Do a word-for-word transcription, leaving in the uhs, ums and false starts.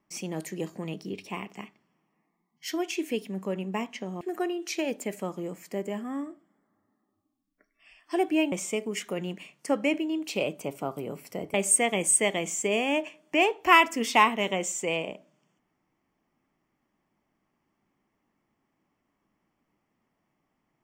سینا توی خونه گیر کردن. شما چی فکر میکنین بچه ها؟ میکنین چه اتفاقی افتاده ها؟ حالا بیاین قصه گوش کنیم تا ببینیم چه اتفاقی افتاده. قصه قصه قصه بپر تو شهر قصه.